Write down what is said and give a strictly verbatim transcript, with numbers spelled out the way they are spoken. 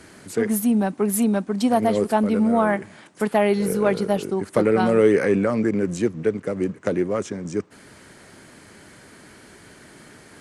për gëzime, për gëzime, për gjithë ata që kanë ndihmuar për ta realizuar gjithashtu këtë. Falenderoj Ajlandin, në të gjithë Blend Kalivacin, në të gjithë